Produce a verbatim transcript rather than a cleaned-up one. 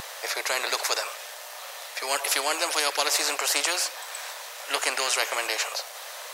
if you're trying to look for them. If you want, if you want them for your policies and procedures, look in those recommendations.